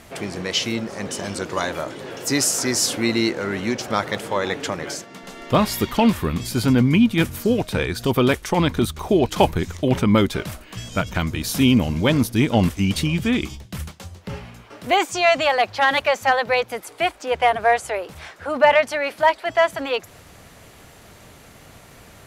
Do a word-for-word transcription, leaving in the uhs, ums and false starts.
between the machine and, and the driver. This is really a huge market for electronics. Thus, the conference is an immediate foretaste of Electronica's core topic, automotive. That can be seen on Wednesday on E T V. This year, the Electronica celebrates its fiftieth anniversary. Who better to reflect with us on the